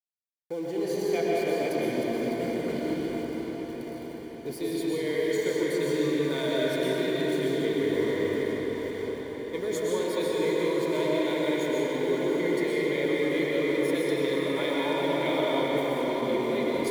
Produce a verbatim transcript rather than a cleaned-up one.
In Genesis chapter seventeen, this is where circumcision uh, is given to Abraham. In verse one, it says that Abraham was ninety-nine years old. The Lord appeared to Abraham and gave him and said to him, I am the Lord God, walk before me, blameless,